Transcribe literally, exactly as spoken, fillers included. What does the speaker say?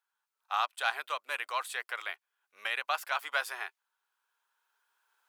آپ چاہیں تو اپنے ریکارڈز چیک کر لیں، میرے پاس کافی پیسے ہیں۔